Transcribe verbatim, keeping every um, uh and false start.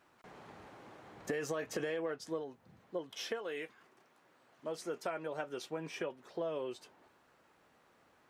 Days like today where it's a little, little chilly, most of the time you'll have this windshield closed.